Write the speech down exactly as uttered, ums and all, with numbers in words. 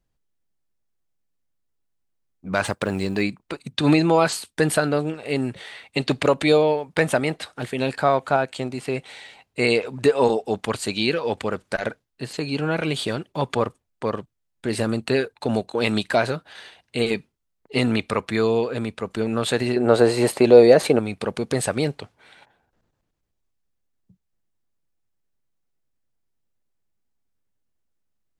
Vas aprendiendo y, p- y tú mismo vas pensando en, en, en tu propio pensamiento. Al fin y al cabo, cada quien dice, eh, de- o, o por seguir o por optar es seguir una religión o por, por precisamente como co- en mi caso, eh, en mi propio, en mi propio, no sé, si- no sé si estilo de vida, sino mi propio pensamiento.